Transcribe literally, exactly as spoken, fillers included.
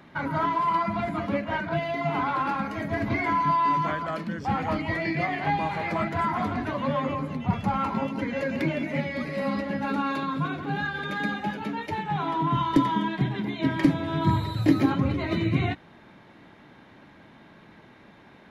Thailand में विराट कोहली का लंबा सफर